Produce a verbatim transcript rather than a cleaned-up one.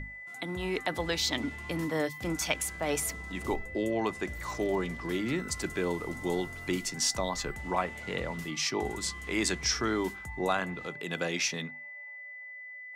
a new evolution in the fintech space. You've got all of the core ingredients to build a world-beating startup right here on these shores. It is a true land of innovation.